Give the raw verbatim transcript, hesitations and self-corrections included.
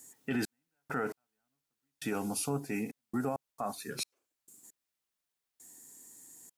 It is named after Ottaviano Fabrizio Mossotti and Rudolf Clausius.